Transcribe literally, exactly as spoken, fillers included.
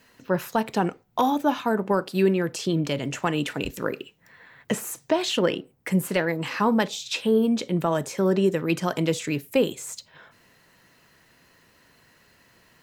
reflect on all the hard work you and your team did in twenty twenty-three, especially considering how much change and volatility the retail industry faced.